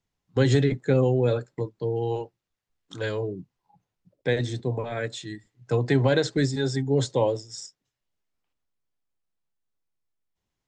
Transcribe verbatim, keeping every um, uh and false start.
manjericão, ela que plantou, né, um pé de tomate. Então tem várias coisinhas gostosas.